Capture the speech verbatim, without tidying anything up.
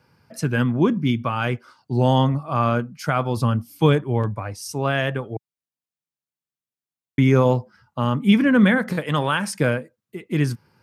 to them would be by long uh, travels on foot or by sled or wheel. Um, even in America, in Alaska, it, it is